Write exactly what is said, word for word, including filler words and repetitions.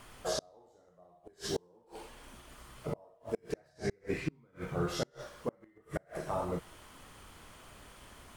ourselves and about this world, about the destiny of the human person when we reflect upon the